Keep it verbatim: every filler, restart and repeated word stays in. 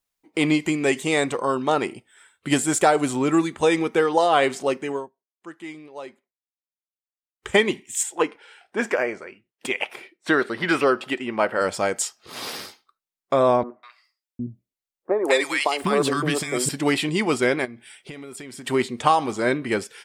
anything they can to earn money. Because this guy was literally playing with their lives like they were freaking, like, pennies. Like, this guy is a dick. Seriously, he deserved to get eaten by parasites. Um... Anyway, anyway, he finds, he finds Herbie in the situation he was in, and him in the same situation Tom was in, because